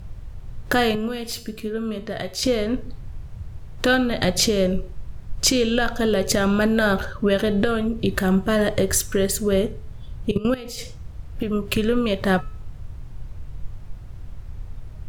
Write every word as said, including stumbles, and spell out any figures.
ka ingwec pi kilomita acel tone acel ci ilokke lacam manok wek idony i Kampala expressway ingwec pi kilomita